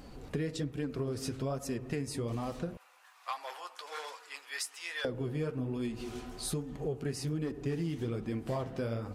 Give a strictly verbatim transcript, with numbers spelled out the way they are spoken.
Trecem printr-o situație tensionată. Am avut o investire a guvernului sub o presiune teribilă din partea